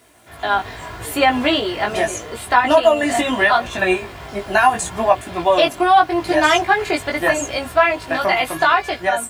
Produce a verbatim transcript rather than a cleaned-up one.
Uh, Siem Reap, I mean, yes. starting... Not only Siem Reap, uh, actually, it, now it's grew up to the world. It's grew up into yes. nine countries, but it's yes. inspiring to know that it started yes.